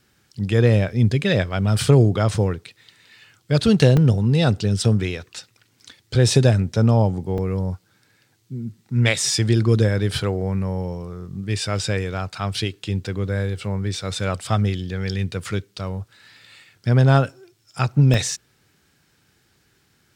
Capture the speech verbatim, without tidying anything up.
grä, inte gräva, men fråga folk. Och jag tror inte det är någon egentligen som vet. Presidenten avgår och Messi vill gå därifrån och vissa säger att han fick inte gå därifrån. Vissa säger att familjen vill inte flytta. Och, men jag menar att Messi